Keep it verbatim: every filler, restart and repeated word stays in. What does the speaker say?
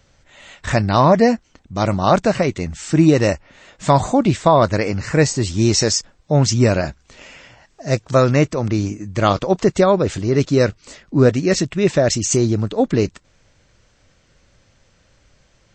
Genade, barmhartigheid en vrede van God die Vader en Christus Jesus, ons Here. Ek wil net om die draad op te tel by verlede keer oor die eerste twee versies sê, jy moet oplet